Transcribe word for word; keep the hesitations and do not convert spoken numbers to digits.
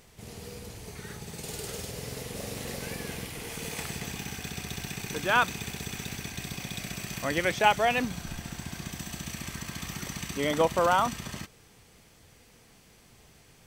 Good job. Want to give it a shot, Brendan? You gonna go for a round?